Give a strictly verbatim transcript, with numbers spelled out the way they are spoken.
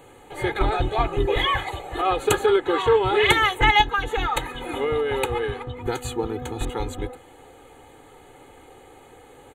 C'est quand même droite du cochon. Ah, ça c'est le cochon, hein? Oui, c'est le cochon. Oui, oui, oui, oui. That's when it was transmitted.